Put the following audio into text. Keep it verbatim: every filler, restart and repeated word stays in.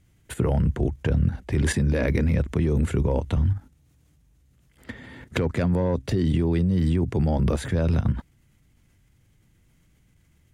från porten till sin lägenhet på Jungfrugatan. Klockan var tio i nio på måndagskvällen.